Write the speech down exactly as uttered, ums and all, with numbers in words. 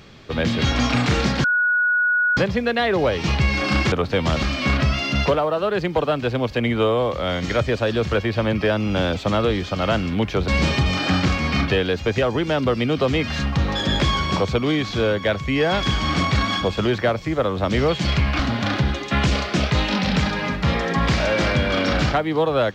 meses. Dancing the Night Away, de los temas. Colaboradores importantes hemos tenido, eh, gracias a ellos precisamente han eh, sonado y sonarán muchos del especial Remember Minuto Mix. José Luis eh, García, José Luis García para los amigos. Eh, Javi Borda.